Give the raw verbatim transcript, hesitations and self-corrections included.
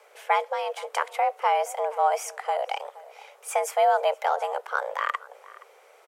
Read my introductory post and voice coding, since we will be building upon that.